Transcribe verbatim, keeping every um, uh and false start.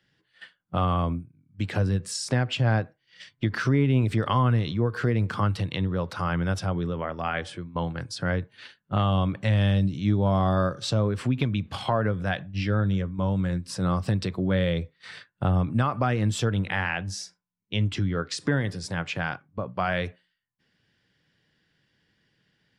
Um, because it's Snapchat, you're creating, if you're on it, you're creating content in real time. And that's how we live our lives, through moments, right? Um, and you are, so if we can be part of that journey of moments in an authentic way, um, not by inserting ads into your experience in Snapchat, but by